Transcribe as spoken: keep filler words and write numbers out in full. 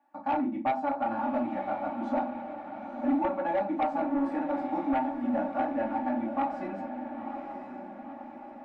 Kali di pasar Tanah Abang, Jakarta Pusat. Ribuan pedagang di pasar grosir tersebut telah didata dan akan divaksin